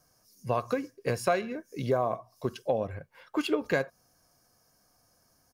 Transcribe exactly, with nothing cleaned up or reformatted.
वाक़ई ऐसा ही है या कुछ और है? कुछ लोग कहते